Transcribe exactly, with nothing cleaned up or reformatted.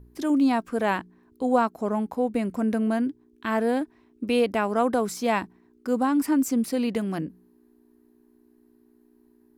रौनियाफोरा औवा खरंखौ बेंखनदोंमोन आरो बे दावराव दावसिया गोबां सानसिम सोलिदोंमोन।